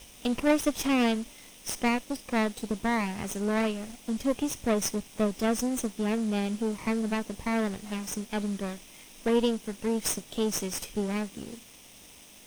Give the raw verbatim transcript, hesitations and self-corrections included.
In course of time, Scott was called to the bar as a lawyer, and took his place with the dozens of young men who hung about the Parliament House in Edinburgh, waiting for briefs of cases to be argued.